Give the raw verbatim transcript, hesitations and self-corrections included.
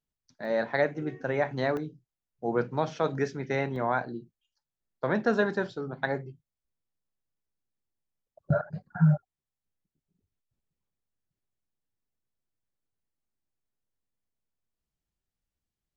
آه، الحاجات دي بتريحني أوي وبتنشط جسمي تاني وعقلي. طب أنت إزاي بتفصل من الحاجات دي؟